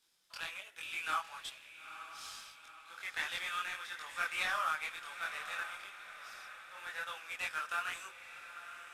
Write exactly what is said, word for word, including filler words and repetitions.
रहेंगे दिल्ली ना पहुँचे, क्योंकि पहले भी इन्होंने मुझे धोखा दिया है और आगे भी धोखा देते रहेंगे। तो मैं ज़्यादा उम्मीदें करता नहीं हूँ।